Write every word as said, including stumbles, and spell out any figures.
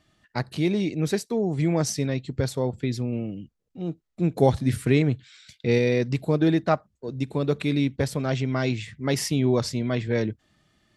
Aquele, não sei se tu viu uma cena aí que o pessoal fez um, um, um corte de frame é, de quando ele tá, de quando aquele personagem mais, mais senhor, assim, mais velho,